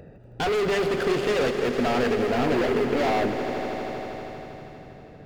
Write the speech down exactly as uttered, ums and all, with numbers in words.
I mean, there's the cliche, like, it's an honor to be nominated. Um,